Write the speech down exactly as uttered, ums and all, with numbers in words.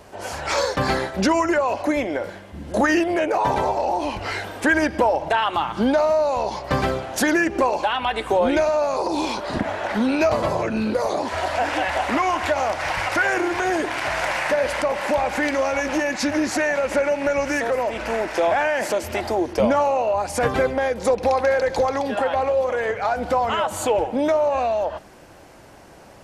Giulio! Queen! Queen no! Filippo! Dama! No! Filippo! Dama di cuori! No! No, no! Luca! Fermi! Che sto qua fino alle dieci di sera se non me lo dicono! Sostituto! Eh? Sostituto! No! A sette e mezzo può avere qualunque valore, Antonio! Asso! No!